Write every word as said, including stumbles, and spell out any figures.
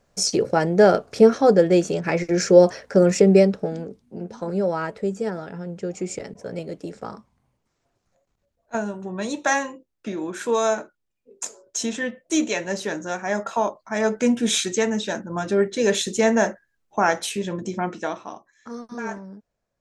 喜欢的偏好的类型，还是说可能身边同嗯朋友啊推荐了，然后你就去选择那个地方？嗯，我们一般比如说，其实地点的选择还要靠还要根据时间的选择嘛，就是这个时间的话去什么地方比较好。那哦，